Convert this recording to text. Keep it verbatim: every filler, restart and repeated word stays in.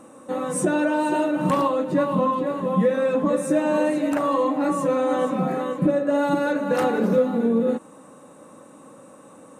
سرم خاک پای حسین و حسن پدر درد بود